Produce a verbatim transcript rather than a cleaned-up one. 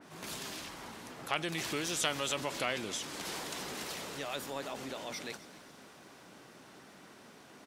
Kann dem nicht böse sein, weil es einfach geil ist. Ja, es war halt auch wieder Arschleck.